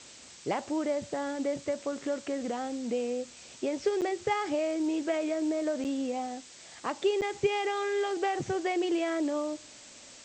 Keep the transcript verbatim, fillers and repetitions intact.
la pureza de este folclor que es grande, y en sus mensajes mil bellas melodías. Aquí nacieron los versos de Emiliano,